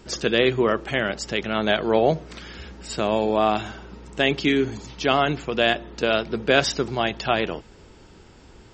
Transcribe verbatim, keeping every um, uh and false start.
today who are parents taking on that role. So uh, thank you, John, for that, uh, the best of my title.